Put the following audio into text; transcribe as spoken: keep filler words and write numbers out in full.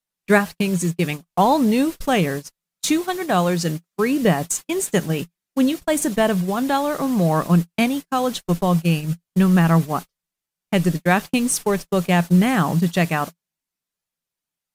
DraftKings is giving all new players two hundred dollars in free bets instantly when you place a bet of one dollar or more on any college football game, no matter what. Head to the DraftKings Sportsbook app now to check out